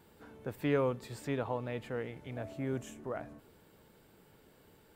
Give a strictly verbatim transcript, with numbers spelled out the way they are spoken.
the field to see the whole nature in, in a huge breadth.